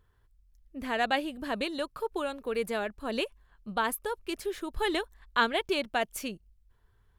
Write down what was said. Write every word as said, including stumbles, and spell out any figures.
ধারাবাহিকভাবে লক্ষ্য পূরণ করে যাওয়ার ফলে বাস্তব কিছু সুফলও আমরা টের পাচ্ছি।